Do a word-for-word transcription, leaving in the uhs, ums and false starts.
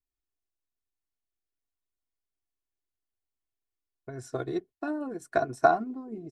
Pues ahorita descansando y